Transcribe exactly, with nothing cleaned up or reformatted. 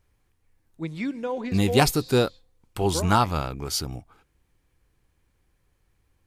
Невястата познава гласа му.